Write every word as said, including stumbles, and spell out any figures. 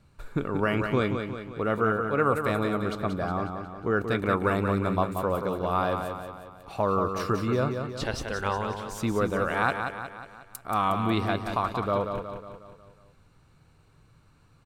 wrangling whatever whatever family members come down. We were thinking of wrangling them up for like a live horror trivia. Test their knowledge. See where they're at. Um, we had talked about